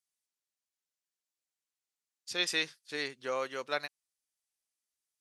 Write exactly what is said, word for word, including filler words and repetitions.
Sí, sí, sí, yo yo planeo